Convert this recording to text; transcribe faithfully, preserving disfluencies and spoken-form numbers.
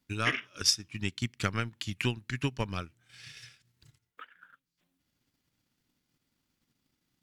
là, c'est une équipe quand même qui tourne plutôt pas mal.